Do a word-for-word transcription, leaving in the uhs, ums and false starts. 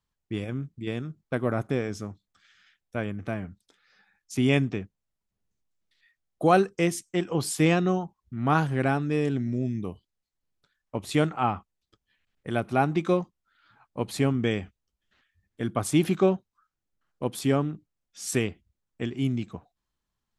Bien, bien. ¿Te acordaste de eso? Está bien, está bien. Siguiente. ¿Cuál es el océano más grande del mundo? Opción A, el Atlántico. Opción B, el Pacífico. Opción C, el Índico.